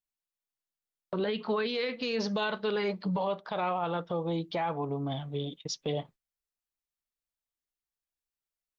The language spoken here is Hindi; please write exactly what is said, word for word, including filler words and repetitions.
तो लाइक वही है कि इस बार तो लाइक बहुत खराब हालत हो गई, क्या बोलूं मैं अभी इस पे।